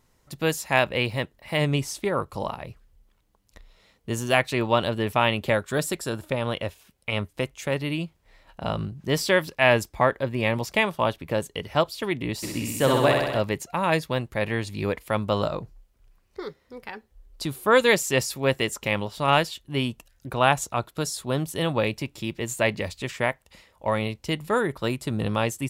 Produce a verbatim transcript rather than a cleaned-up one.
octopus have a hem- hemispherical eye. This is actually one of the defining characteristics of the family of Amphitredidae. Um, this serves as part of the animal's camouflage because it helps to reduce the silhouette of its eyes when predators view it from below. Hmm, okay. To further assist with its camouflage, the glass octopus swims in a way to keep its digestive tract oriented vertically to minimize the